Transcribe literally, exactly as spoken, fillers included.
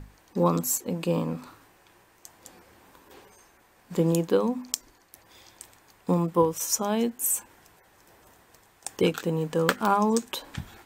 once again the needle on both sides, take the needle out,